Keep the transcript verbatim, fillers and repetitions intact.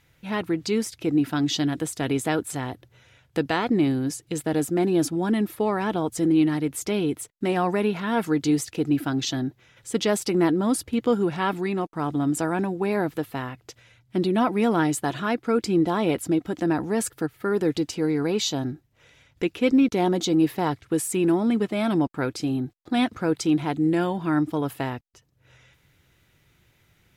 He had reduced kidney function at the study's outset. The bad news is that as many as one in four adults in the United States may already have reduced kidney function, suggesting that most people who have renal problems are unaware of the fact and do not realize that high-protein diets may put them at risk for further deterioration. The kidney-damaging effect was seen only with animal protein. Plant protein had no harmful effect.